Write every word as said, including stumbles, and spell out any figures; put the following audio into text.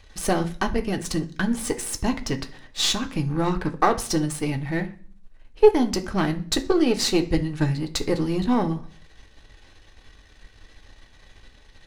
himself up against an unsuspected, shocking rock of obstinacy in her, he then declined to believe she had been invited to Italy at all.